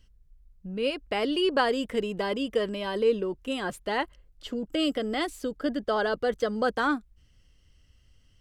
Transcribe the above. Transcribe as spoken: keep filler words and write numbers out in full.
में पैह्ली बारी खरीदारी करने आह्‌ले लोकें आस्तै छूटें कन्नै सुखद तौरा पर चंभत आं।